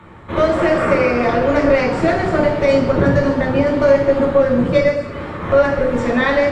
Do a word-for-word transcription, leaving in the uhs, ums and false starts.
Entonces, eh, algunas reacciones sobre este importante nombramiento de este grupo de mujeres, todas profesionales.